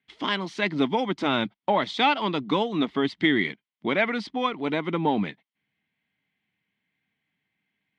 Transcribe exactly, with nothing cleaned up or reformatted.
final seconds of overtime, or a shot on the goal in the first period. Whatever the sport, whatever the moment.